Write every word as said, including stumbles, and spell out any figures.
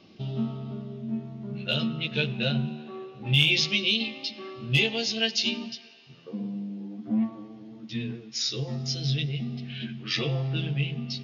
Нам никогда не изменить, не возвратить. Будет солнце звенеть, желтую медь.